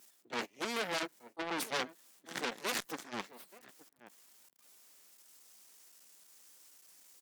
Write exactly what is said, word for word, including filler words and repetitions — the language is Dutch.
De Heere onze gerechtigheid.